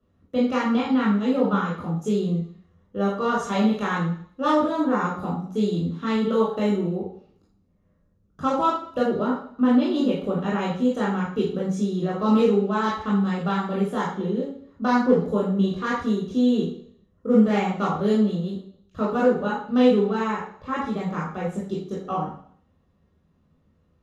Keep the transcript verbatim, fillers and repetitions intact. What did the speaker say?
เป็นการแนะนำนโยบายของจีนแล้วก็ใช้ในการเล่าเรื่องราวของจีนให้โลกได้รู้เขาก็ระบุว่ามันไม่มีเหตุผลอะไรที่จะมาปิดบัญชีแล้วก็ไม่รู้ว่าทำไมบางบริษัทหรือบางกลุ่มคนมีท่าทีที่รุนแรงต่อเรื่องนี้เขาก็ระบุว่าไม่รู้ว่าท่าทีดังกล่าวไปสะกิดจุดอ่อน